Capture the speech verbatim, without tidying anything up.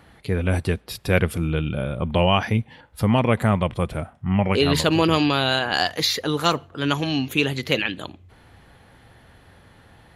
كذا لهجة تعرف الضواحي، فمرة كان ضبطتها مرة اللي يسمونهم الغرب لأنهم في لهجتين عندهم.